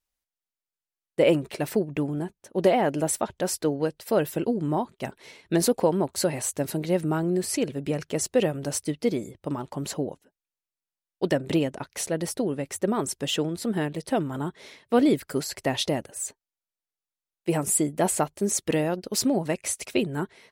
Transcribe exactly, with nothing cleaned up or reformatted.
Det enkla fordonet och det ädla svarta stoet förföll omaka, men så kom också hästen från grev Magnus Silverbjälkes berömda stuteri på Malcolmshov. Och den bredaxlade storväxte mansperson som höll i tömmarna var livkusk där städes. Vid hans sida satt en spröd och småväxt kvinna